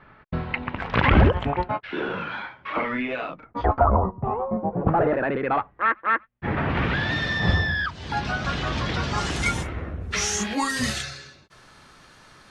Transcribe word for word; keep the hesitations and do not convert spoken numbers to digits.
Hurry up. Sweet.